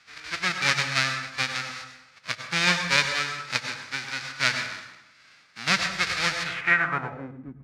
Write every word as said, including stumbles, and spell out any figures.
civil borderline forces, a core problem of the strategy. Much of the more sustainable